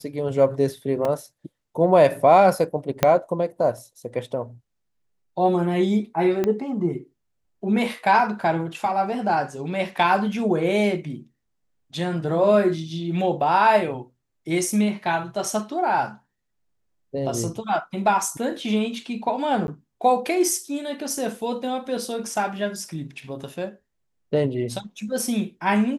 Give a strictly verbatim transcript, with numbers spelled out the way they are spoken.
conseguir um job desse freelance. Como é fácil, é complicado? Como é que tá essa questão? Ó, mano, aí, aí vai depender. O mercado, cara, eu vou te falar a verdade. O mercado de web, de Android, de mobile, esse mercado tá saturado. Tá Entendi. saturado. Tem bastante gente que, qual- mano, qualquer esquina que você for, tem uma pessoa que sabe JavaScript, bota fé? Entendi. Só que, tipo assim, ainda